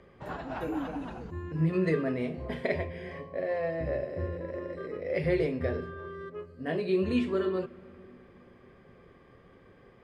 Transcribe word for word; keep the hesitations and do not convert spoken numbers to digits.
ನಿಮ್ಮದೇ ಮನೆ. ಹೇಳಿ ಅಂಕಲ್, ನನಗೆ ಇಂಗ್ಲೀಷ್ ಬರೋದು